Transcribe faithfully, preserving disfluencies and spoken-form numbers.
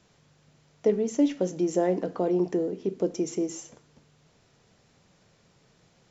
The research was designed according to hypothesis.